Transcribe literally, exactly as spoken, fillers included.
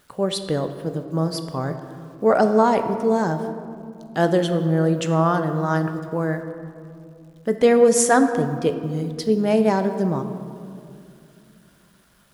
course built for the most part, were alight with love. Others were merely drawn and lined with work. But there was something, Dick knew, to be made out of them all.